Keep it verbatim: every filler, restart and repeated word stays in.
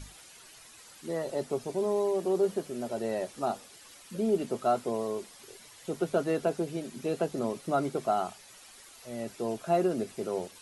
で、えっと、そこの労働施設の中で、まあ、ビールとか、あと、ちょっとした贅沢品、贅沢のつまみとか、えっと、買えるんですけど、